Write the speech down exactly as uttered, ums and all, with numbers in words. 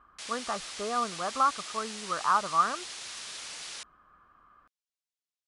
Weren't I stale in wedlock afore ye were out of arms?